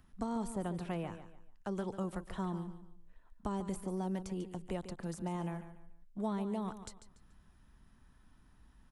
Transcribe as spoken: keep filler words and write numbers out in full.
"Bah," said Andrea, a little overcome by the solemnity of Bertucco's manner. "Why not?"